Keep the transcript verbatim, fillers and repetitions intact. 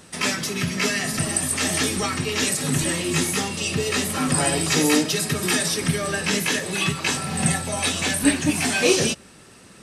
Just confess your girl admits that we